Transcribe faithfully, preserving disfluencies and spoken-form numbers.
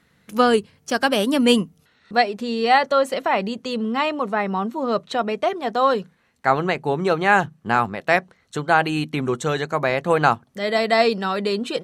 vời cho các bé nhà mình. Vậy thì tôi sẽ phải đi tìm ngay một vài món phù hợp cho bé Tép nhà tôi. Cảm ơn mẹ Cốm nhiều nha. Nào mẹ Tép, chúng ta đi tìm đồ chơi cho các bé thôi nào. Đây đây đây, nói đến chuyện